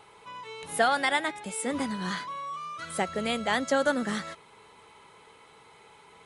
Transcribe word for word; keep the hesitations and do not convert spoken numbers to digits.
そうならなくて済んだのは昨年団長殿が